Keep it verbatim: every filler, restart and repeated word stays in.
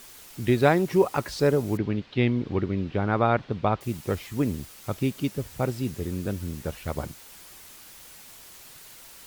ڈیزائن چھُ اکثر وُڑوٕنۍ کیمۍ، وُڑوٕنۍ جاناوار تہٕ باقی دۄشوٕنی حقیقی تہٕ فرضی درندن ہُنٛد درشاوان۔